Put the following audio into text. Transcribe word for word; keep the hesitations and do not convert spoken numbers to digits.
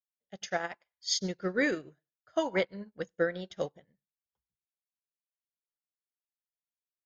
a track "Snookeroo", co-written with Bernie Taupin.